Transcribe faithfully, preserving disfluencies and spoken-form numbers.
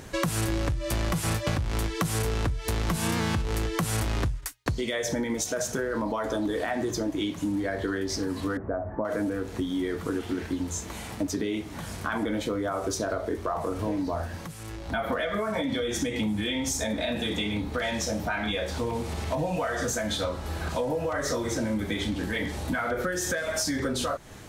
Hey guys, my name is Lester. I'm a bartender and the twenty eighteen Diageo Racer World Class Bartender of the Year for the Philippines. And today, I'm gonna show you how to set up a proper home bar. Now, for everyone who enjoys making drinks and entertaining friends and family at home, a home bar is essential. A home bar is always an invitation to drink. Now, the first step to construct